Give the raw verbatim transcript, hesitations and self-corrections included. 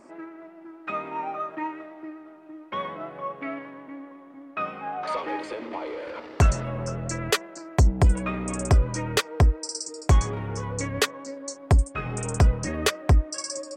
Sonics Empire.